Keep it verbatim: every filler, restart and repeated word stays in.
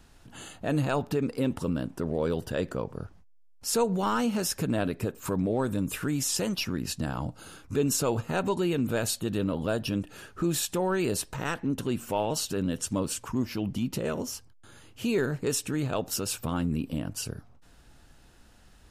and helped him implement the royal takeover. So why has Connecticut for more than three centuries now been so heavily invested in a legend whose story is patently false in its most crucial details? Here, history helps us find the answer.